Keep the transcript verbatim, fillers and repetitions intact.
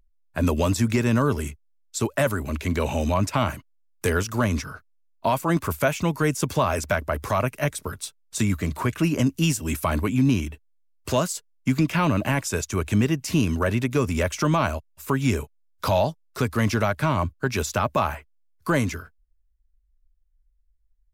and the ones who get in early so everyone can go home on time. There's Grainger, offering professional-grade supplies backed by product experts so you can quickly and easily find what you need. Plus, you can count on access to a committed team ready to go the extra mile for you. Call, click Grainger dot com, or just stop by. Grainger,